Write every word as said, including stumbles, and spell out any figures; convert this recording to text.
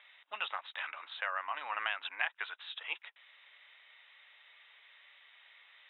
One does not stand on ceremony when a man's neck is at stake.